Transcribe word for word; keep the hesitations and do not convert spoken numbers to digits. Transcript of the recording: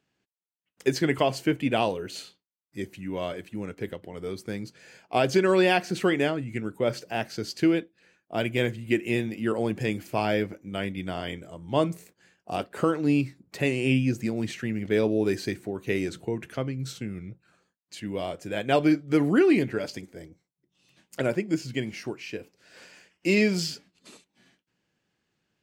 it's going to cost fifty dollars if you uh, if you want to pick up one of those things. Uh, it's in early access right now. You can request access to it. Uh, and again, if you get in, you're only paying five ninety-nine a month. Uh, currently, ten eighty is the only streaming available. They say four K is, quote, coming soon to uh, to that. Now, the, the really interesting thing, and I think this is getting short shift, is